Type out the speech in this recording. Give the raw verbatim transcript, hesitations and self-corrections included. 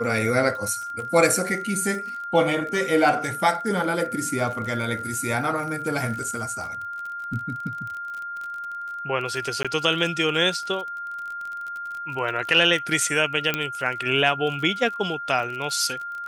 Pero ahí va la cosa. Por eso es que quise ponerte el artefacto y no la electricidad, porque la electricidad normalmente la gente se la sabe. Bueno, si te soy totalmente honesto, bueno, es que la electricidad, Benjamin Franklin, la bombilla como tal, no sé.